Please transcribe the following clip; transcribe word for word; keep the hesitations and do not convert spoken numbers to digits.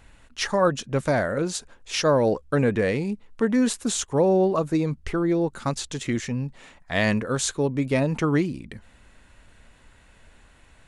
Charge d'Affaires Charles Ernadet produced the scroll of the imperial constitution, and Erskine began to read.